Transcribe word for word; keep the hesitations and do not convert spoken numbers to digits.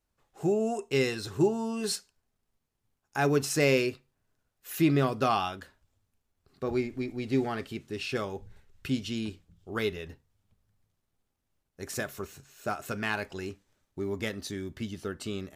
Who is whose, I would say, female dog? But we, we, we do want to keep this show P G rated. Except for th- thematically. We will get into P G thirteen